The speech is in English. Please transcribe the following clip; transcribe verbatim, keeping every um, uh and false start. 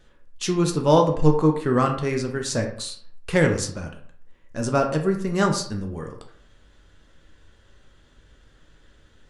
Truest of all the poco curantes of her sex, careless about it, as about everything else in the world.